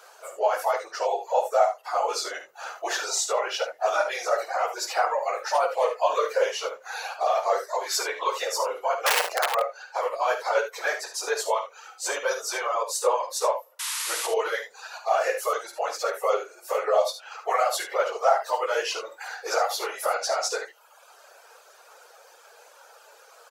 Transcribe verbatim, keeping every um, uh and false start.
Wi-Fi control of that power zoom, which is astonishing. And that means I can have this camera on a tripod on location. Uh, I'll be sitting looking at something with my normal camera, have an iPad connected to this one, zoom in, zoom out, start, stop recording, uh, hit focus points, take photo photographs. What an absolute pleasure. That combination is absolutely fantastic.